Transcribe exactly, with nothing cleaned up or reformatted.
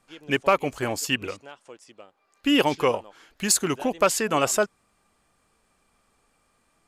n'est pas compréhensible. Pire encore, puisque le cours passé dans la salle